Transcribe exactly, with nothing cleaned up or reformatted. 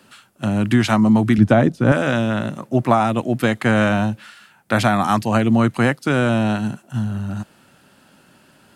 uh, duurzame mobiliteit. Hè, uh, opladen, opwekken. Daar zijn een aantal hele mooie projecten uh, uh,